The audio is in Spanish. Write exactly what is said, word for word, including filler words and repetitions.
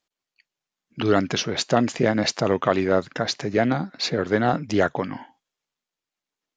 Durante su estancia en esta localidad castellana se ordena diácono.